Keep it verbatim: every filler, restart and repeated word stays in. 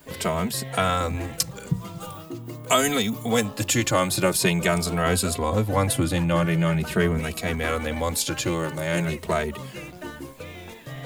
of times. Um, only went the two times that I've seen Guns N' Roses live. Once was in nineteen ninety-three when they came out on their Monster Tour, and they only played